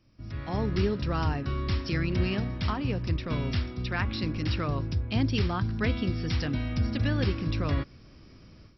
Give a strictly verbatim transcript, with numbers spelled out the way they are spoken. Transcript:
All-wheel drive, steering wheel audio controls, traction control, anti-lock braking system, stability control.